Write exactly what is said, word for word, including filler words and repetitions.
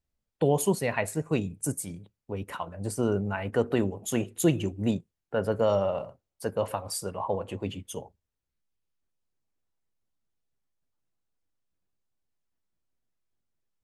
多数时间还是会以自己为考量，就是哪一个对我最最有利的这个这个方式，然后我就会去做。